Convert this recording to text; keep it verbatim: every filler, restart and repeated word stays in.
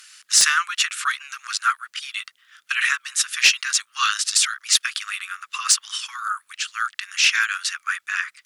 The sound which had frightened them was not repeated, but it had been sufficient as it was to start me speculating on the possible horror which lurked in the shadows at my back.